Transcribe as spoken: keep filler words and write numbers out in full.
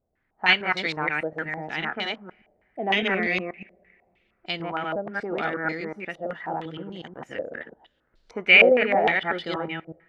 Fine mystery night listeners, I'm Kenneth. And I'm Mary. And welcome to our very special Halloween episode. Today we are actually going